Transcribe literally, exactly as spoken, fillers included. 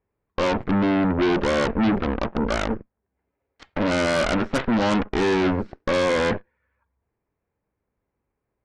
of the moon with uh, moving up and down. Uh, and the second one is uh,